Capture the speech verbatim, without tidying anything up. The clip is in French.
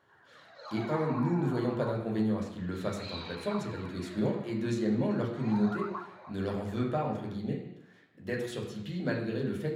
Et un, nous ne voyons pas d'inconvénient à ce qu'ils le fassent en tant que plateforme, c'est pas du tout excluant. Et deuxièmement, leur communauté ne leur en veut pas, entre guillemets, d'être sur Tipeee malgré le fait